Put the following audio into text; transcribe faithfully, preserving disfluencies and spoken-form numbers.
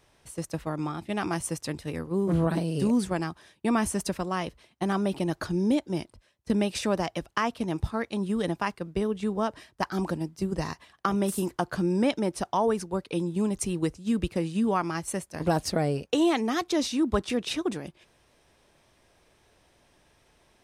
sister for a month. You're not my sister until your rules, right. dues run out. You're my sister for life. And I'm making a commitment to make sure that if I can impart in you and if I could build you up, that I'm going to do that. I'm making a commitment to always work in unity with you because you are my sister. That's right. And not just you, but your children.